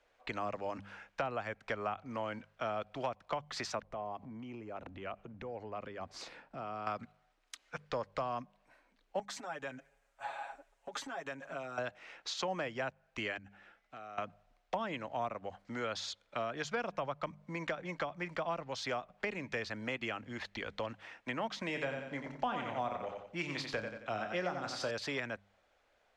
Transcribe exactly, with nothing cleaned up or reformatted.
markkina-arvo on tällä hetkellä noin äh, tuhatkaksisataa miljardia dollaria. Äh, tota, onko näiden, onks näiden äh, somejättien äh, painoarvo myös, äh, jos verrataan vaikka minkä, minkä, minkä arvoisia perinteisen median yhtiöt on, niin onko niiden niin kuin painoarvo ihmisten äh, elämässä ja siihen, että